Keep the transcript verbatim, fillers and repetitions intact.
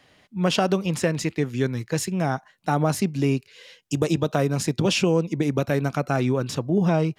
Masyadong insensitive yun, eh, kasi nga tama si Blake, iba-iba tayo ng sitwasyon, iba-iba tayo ng katayuan sa buhay.